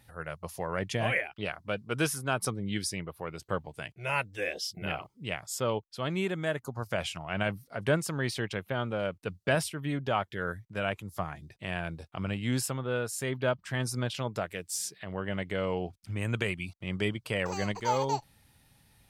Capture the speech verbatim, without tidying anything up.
heard of before, right, Jack? Oh, yeah. Yeah, but but this is not something you've seen before, this purple thing. Not this, no. no. Yeah, so so I need a medical professional, and I've I've done some research. I found the, the best reviewed doctor that I can find, and I'm going to use some of the saved up transdimensional ducats, and we're going to go, me and the baby, me and baby K, we're going to go